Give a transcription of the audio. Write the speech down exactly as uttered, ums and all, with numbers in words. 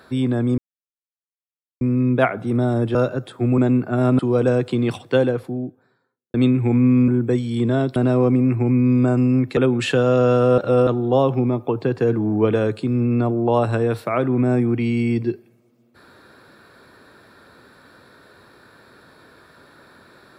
من بعد ما جاءتهم من آمنوا ولكن اختلفوا منهم البينات ومنهم من لو شاء الله ما اقتتلوا ولكن الله يفعل ما يريد